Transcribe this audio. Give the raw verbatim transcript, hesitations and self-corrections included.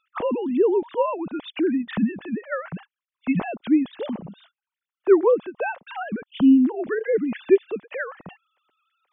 called Yellow Claw was a sturdy tenant in Erin. He had three sons. There was at that time a king over every fifth of Erin.